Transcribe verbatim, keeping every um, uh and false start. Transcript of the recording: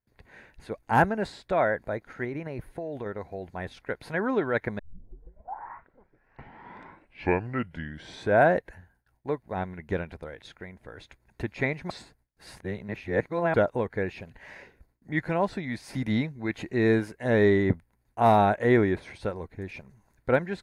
So I'm going to start by creating a folder to hold my scripts. And I really recommend. So I'm going to do set. Look, I'm going to get into the right screen first. To change my state initiate, go to set location. You can also use C D, which is a uh, alias for set location. But I'm just